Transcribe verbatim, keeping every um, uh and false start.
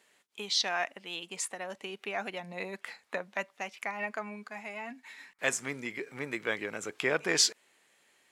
És a régi sztereotípia, hogy a nők többet pletykálnak a munkahelyen? Ez mindig, mindig megjön ez a kérdés.